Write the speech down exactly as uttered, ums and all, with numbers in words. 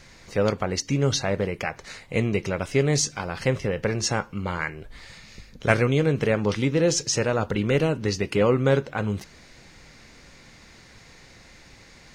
negociador palestino Saeb Erekat, en declaraciones a la agencia de prensa Ma'an. La reunión entre ambos líderes será la primera desde que Olmert anunció